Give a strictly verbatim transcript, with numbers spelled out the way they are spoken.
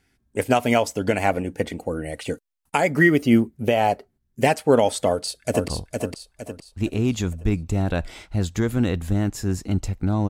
if nothing else, they're going to have a new pitching coordinator next year. I agree with you that that's where it all starts. At the, at the, at the, the age of big data has driven advances in technology.